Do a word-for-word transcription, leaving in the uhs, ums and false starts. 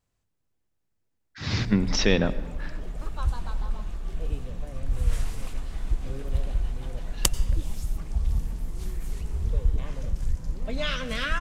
Sí, no.